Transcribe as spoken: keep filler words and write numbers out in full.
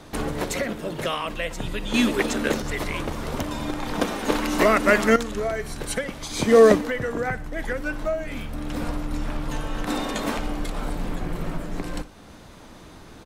The Temple Guard let even you into the city. Slap at Noonblades teach. You're a bigger rat picker than me.